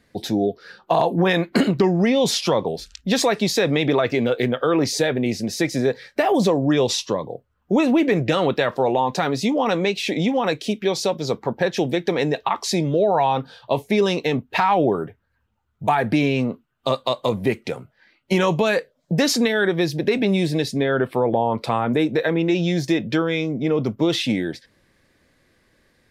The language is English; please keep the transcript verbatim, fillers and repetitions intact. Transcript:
tool uh, when the real struggles, just like you said, maybe like in the in the early seventies and the sixties, that was a real struggle. We, we've been done with that for a long time. Is you want to make sure you want to keep yourself as a perpetual victim and the oxymoron of feeling empowered by being a, a, a victim, you know, but this narrative is, but they've been using this narrative for a long time. They, they I mean, they used it during, you know, the Bush years.